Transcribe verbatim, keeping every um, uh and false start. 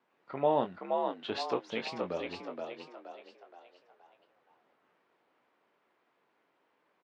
Come on, come on, just stop thinking about it.